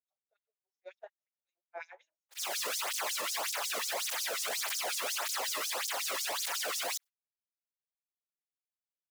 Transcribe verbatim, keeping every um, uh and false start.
Eu já